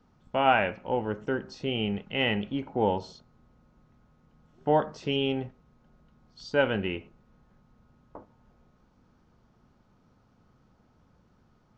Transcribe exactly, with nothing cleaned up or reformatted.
five over thirteen n equals fourteen seventy.